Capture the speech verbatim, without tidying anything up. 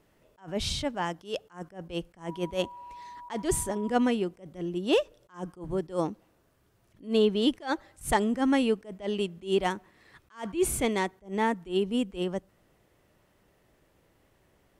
ಅವಶ್ಯವಾಗಿ ಆಗಬೇಕಾಗಿದೆ. ಅದು ಸಂಗಮ ಯುಗದಲ್ಲಿಯೇ ಆಗುವುದು. ನೀವೀಗ ಸಂಗಮ ಯುಗದಲ್ಲಿದ್ದೀರಾ. ಆದಿಸನಾತನ ದೇವಿ ದೇವ